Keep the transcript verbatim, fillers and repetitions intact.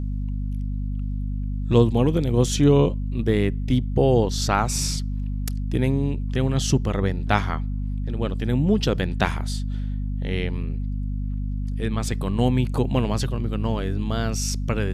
Los modelos de negocio de tipo SaaS tienen, tienen una super ventaja. Bueno, tienen muchas ventajas. Eh, es más económico. Bueno, más económico no, es más predecible.